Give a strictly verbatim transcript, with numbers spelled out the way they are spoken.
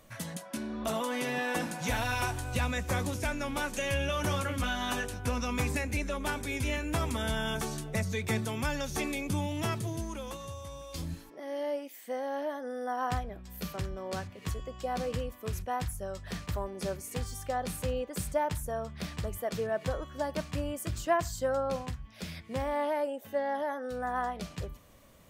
Oh yeah, ya, ya me está gustando más de lo normal. Todos mis sentidos van pidiendo más. Esto hay que tomarlo sin ningún apuro. Nathan line up from the Wacker to the gallery, he feels bad, so phone's overseas, just gotta see the steps, so makes that beer I brought look like a piece of trash. Show Nathan line up.